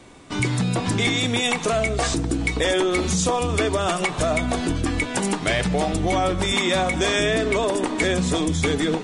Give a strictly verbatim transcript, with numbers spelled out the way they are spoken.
Y mientras el sol levanta, me pongo al día de lo que sucedió.